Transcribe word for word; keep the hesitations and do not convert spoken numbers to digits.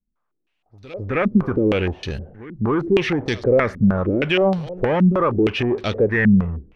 Здравствуйте, товарищи! Вы слушаете Красное радио Фонда Рабочей Академии.